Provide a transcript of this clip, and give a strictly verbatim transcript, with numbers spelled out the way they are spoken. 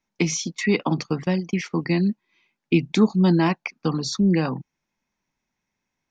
est situé entre Waldifogen et Durmenach dans le Sundgau.